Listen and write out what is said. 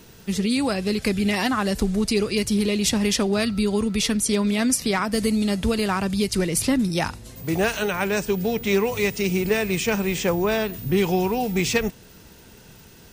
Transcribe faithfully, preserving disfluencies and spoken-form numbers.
يجري وذلك بناء على ثبوت رؤية هلال شهر شوال بغروب شمس يوم أمس في عدد من الدول العربية والإسلامية. بناء على ثبوت رؤية هلال شهر شوال بغروب شمس